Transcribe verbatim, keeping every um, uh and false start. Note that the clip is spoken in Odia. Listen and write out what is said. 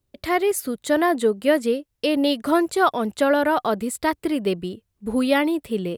ଏଠାରେ ସୂଚନାଯୋଗ୍ୟ ଯେ ଏ ନିଘଞ୍ଚ ଅଞ୍ଚଳର ଅଧିଷ୍ଠାତ୍ରୀ ଦେବୀ ଭୂୟାଣୀ ଥିଲେ ।